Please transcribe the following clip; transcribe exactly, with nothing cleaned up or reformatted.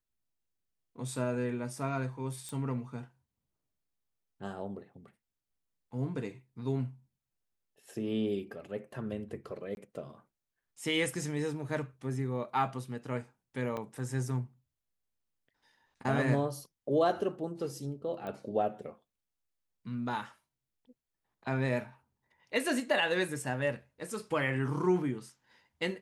O sea, de la saga de juegos es hombre o mujer. Ah, hombre, hombre. Hombre, Doom. Sí, correctamente correcto. Sí, es que si me dices mujer, pues digo, ah, pues Metroid. Pero pues es Doom. A ver, Vamos cuatro punto cinco a cuatro. va. A ver. Esta sí te la debes de saber. Esto es por el Rubius. En